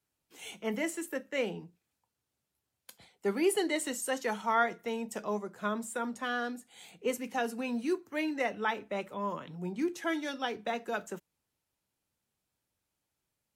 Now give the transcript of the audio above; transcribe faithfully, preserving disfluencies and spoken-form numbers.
And this is the thing. The reason this is such a hard thing to overcome sometimes is because when you bring that light back on, when you turn your light back up to